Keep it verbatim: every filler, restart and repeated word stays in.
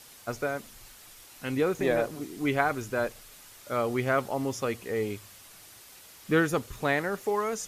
has that. And the other thing yeah. that we, we have is that uh, we have almost like a, there's a planner for us,